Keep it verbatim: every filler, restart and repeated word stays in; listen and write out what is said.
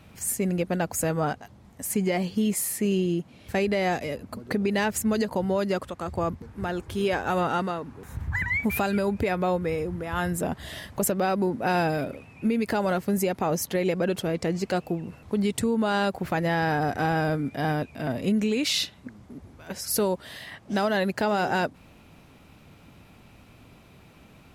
Si ningependa kusema sijahisi faida ya kibinafsi moja kwa moja kutoka kwa malkia ama, ama ufalme upya ambao ume, umeanza, kwa sababu uh, mimi kama mwanafunzi hapa Australia bado tunahitajika kujituma kufanya uh, uh, uh, English. So naona ni kama uh,